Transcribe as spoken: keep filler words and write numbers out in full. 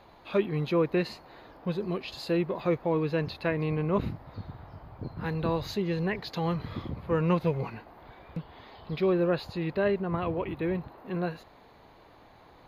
Hope you enjoyed this. Wasn't much to see, but hope I was entertaining enough. And I'll see you next time for another one. Enjoy the rest of your day, no matter what you're doing. Unless